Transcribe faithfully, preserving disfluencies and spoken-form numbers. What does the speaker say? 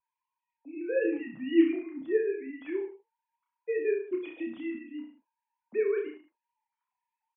Leydi Mum Jarabijo e nder kutite jeeɗiɗi ɓe waɗi.